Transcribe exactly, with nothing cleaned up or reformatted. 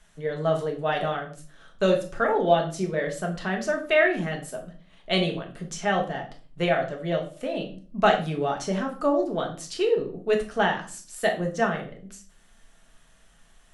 Your lovely white arms. Those pearl ones you wear sometimes are very handsome. Anyone could tell that. They are the real thing. But you ought to have gold ones, too, with clasps set with diamonds.